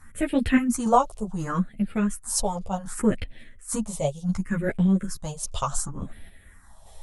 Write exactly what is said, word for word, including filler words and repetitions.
Several times he locked the wheel and crossed the swamp on foot, zigzagging to cover all the space possible.